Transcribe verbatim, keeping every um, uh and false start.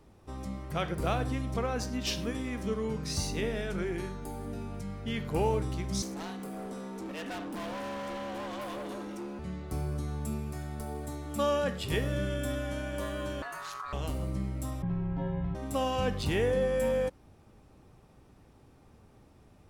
Когда день праздничный вдруг серый и горьким станет предо мной, надежда, надежда.